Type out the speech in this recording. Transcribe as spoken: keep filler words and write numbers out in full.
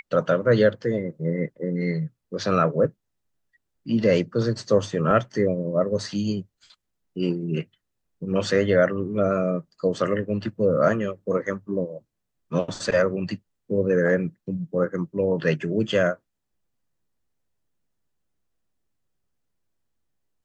tratar de hallarte eh, eh, pues en la web y de ahí pues extorsionarte o algo así, y no sé, llegar a causarle algún tipo de daño, por ejemplo, no sé, algún tipo de, como por ejemplo, de lluvia.